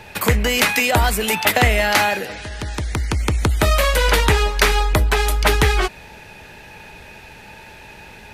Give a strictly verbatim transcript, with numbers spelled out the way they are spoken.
खुद इतिहास लिखा यार।